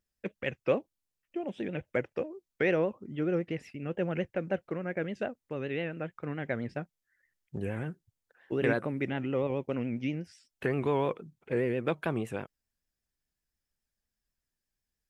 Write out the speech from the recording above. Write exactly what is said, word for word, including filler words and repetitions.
experto. Yo no soy un experto, pero yo creo que si no te molesta andar con una camisa, podrías andar con una camisa. Ya. Podrías Mira, combinarlo con un jeans. tengo eh, dos camisas.